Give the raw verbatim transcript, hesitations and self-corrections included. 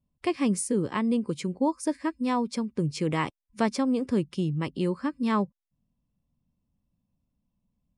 Cách hành xử an ninh của Trung Quốc rất khác nhau trong từng triều đại và trong những thời kỳ mạnh yếu khác nhau.